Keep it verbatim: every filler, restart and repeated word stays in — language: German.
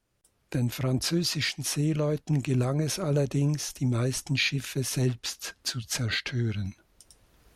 Den französischen Seeleuten gelang es allerdings, die meisten Schiffe selbst zu zerstören.